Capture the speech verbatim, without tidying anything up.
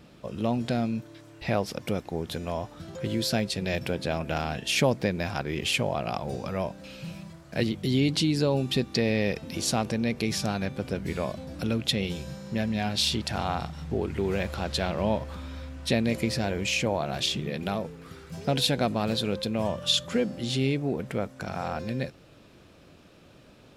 long term health အတွက်ကိုကျွန်တော် use ဆိုင်ခြင်းတဲ့အတွက်ကြောင့်ဒါ short တဲ့ဟာတွေ short ရတာဟိုအဲ့တော့အရေးကြီးဆုံးဖြစ်တဲ့ဒီစာသင်တဲ့ကိစ္စနဲ့ပတ်သက်ပြီးတော့အလုပ်ချိန်များများရှိထားဖို့လိုတဲ့အခါကျတော့ကျန်တဲ့ကိစ္စတွေကို short ရတာရှိတယ်နောက်နောက်တစ်ချက်ကဘာလဲဆိုတော့ကျွန်တော် script ရေးဖို့အတွက်ကနည်းနည်း